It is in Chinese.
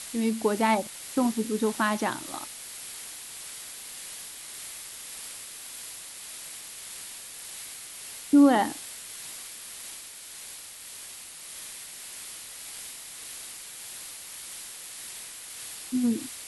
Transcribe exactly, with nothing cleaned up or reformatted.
因为国家也重视足球发展了。对，嗯。